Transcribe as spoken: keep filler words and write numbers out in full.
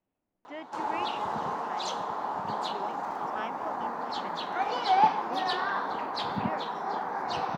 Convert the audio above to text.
The duration of time, including time for implementation, may be up to two years.